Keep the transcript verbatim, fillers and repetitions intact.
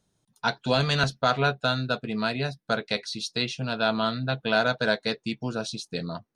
Actualment es parla tant de primàries perquè existeix una demanda clara per aquest tipus de sistema.